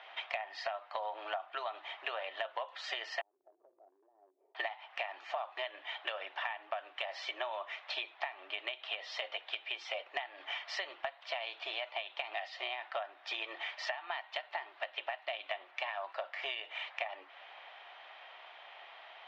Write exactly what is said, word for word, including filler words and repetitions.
การฉ้อโกงหลอกลวงด้วยระบบสื่อสารและการฟอกเงินโดยผ่านบ่อนคาสิโนที่ตั้งอยู่ในเขตเศรษฐกิจพิเศษนั้นซึ่งปัจจัยที่เฮ็ดให้แก๊งอาชญากรจีนสามารถจัดตั้งปฏิบัติได้ดังกล่าวก็คือการ